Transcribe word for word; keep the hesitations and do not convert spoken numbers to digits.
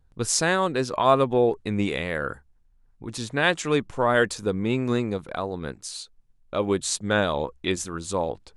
The sound is audible in the air, which is naturally prior to the mingling of elements, of which smell is the result.